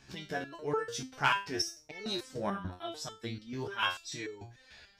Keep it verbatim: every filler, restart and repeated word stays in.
I think that in order to practice any form of something, you have to